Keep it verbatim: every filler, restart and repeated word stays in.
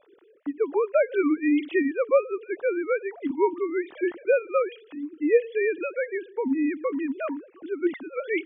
Y tomó taknutí, kiedy zapadł przekazywać ekiwokowej, że chwilę złości. I jeszcze jedna tak nie wspomnienie, pamiętam, że wyszedł